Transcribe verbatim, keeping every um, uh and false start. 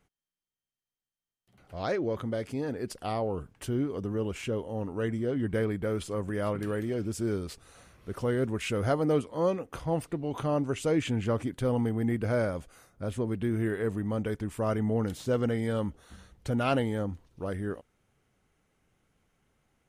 All right, welcome back in. It's hour two of the Realist Show on radio, your daily dose of reality radio. This is the Clay Edwards Show. Having those uncomfortable conversations y'all keep telling me we need to have. That's what we do here every Monday through Friday morning, seven a.m. to nine a.m. right here